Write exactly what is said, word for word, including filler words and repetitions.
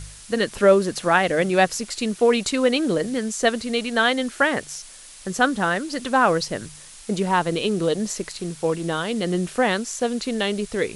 Then it throws its rider in U F sixteen forty-two in England and seventeen eighty-nine in France, and sometimes it devours him, and you have in England sixteen forty-nine and in France seventeen ninety-three.